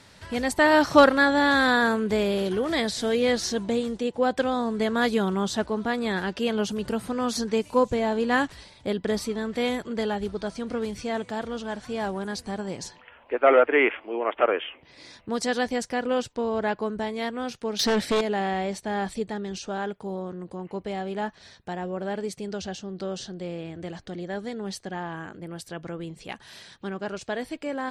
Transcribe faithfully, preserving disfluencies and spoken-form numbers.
Y en esta jornada de lunes, hoy es veinticuatro de mayo, nos acompaña aquí en los micrófonos de COPE Ávila el presidente de la Diputación Provincial, Carlos García. Buenas tardes. ¿Qué tal, Beatriz? Muy buenas tardes. Muchas gracias, Carlos, por acompañarnos, por ser fiel a esta cita mensual con, con COPE Ávila para abordar distintos asuntos de, de la actualidad de nuestra, de nuestra provincia. Bueno, Carlos, parece que la